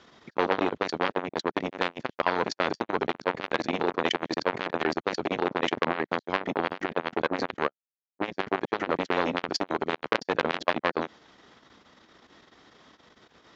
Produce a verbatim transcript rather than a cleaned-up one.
Although the place of wrath and weakness were pity behind touched the hollow of his thigh, the symptom of a big own kind, that is the evil inclination, which is his own kind, and there is the place of the evil inclination from where it comes to harm people one hundred and for that reason Torah. Read therefore the children of Israel eating of the symptom of the vein. The friend said that a man's body part the